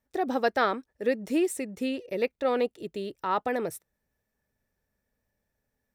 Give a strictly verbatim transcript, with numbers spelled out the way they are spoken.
अत्र भवतां ऋद्धि सिद्धि एलेक्ट्रानिक् इति आपणमस्ति।